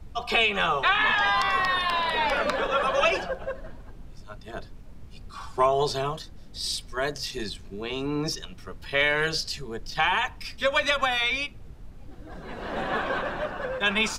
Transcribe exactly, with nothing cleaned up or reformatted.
Volcano. Hey! Wait! He's not dead. He crawls out, spreads his wings, and prepares to attack. Yeah, wait, yeah, wait. Then he